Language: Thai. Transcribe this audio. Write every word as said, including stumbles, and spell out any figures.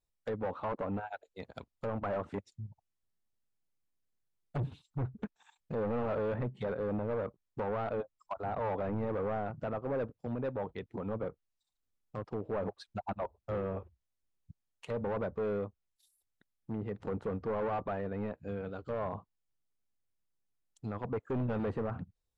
ไปบอกเขาต่อหน้าอะไรเงี้ยครับก็ต้องไปออฟฟิศเออไม่ต้องว่าเออให้เกียรติเออมันก็แบบบอกว่าเออขอลาออกอะไรเงี้ยแบบว่าแต่เราก็ไม่ได้คงไม่ได้บอกเหตุผลว่าแบบเราถูกหวยหกสิบล้านหรอกเออแค่บอกว่าแบบเออมีเหตุผลส่วนตัวว่าไปอะไรเงี้ยเออแล้วก็เราก็ไปขึ้นเงินเลยใช่ปะ